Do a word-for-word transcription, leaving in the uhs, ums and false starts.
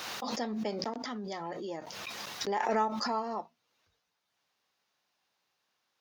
จำเป็นต้องทำอย่างละเอียดและรอบคอบ